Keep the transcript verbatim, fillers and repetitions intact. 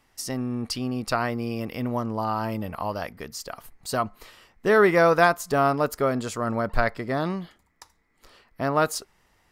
and teeny tiny and in one line and all that good stuff. So there we go. That's done. Let's go ahead and just run Webpack again. And let's